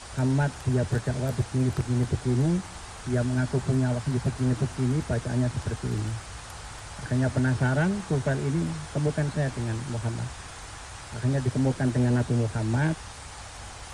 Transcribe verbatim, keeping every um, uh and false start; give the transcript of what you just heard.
Ahmad dia berdakwah begini, begini, begini, dia mengaku punya wahyu begini, begini, bacaannya seperti ini. Akhirnya penasaran, Tufail ini temukan saya dengan Muhammad. Akhirnya ditemukan dengan Nabi Muhammad.